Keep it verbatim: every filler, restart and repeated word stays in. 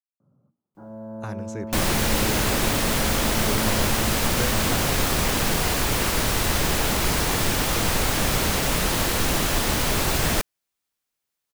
อ่านหนังสือพิมพ์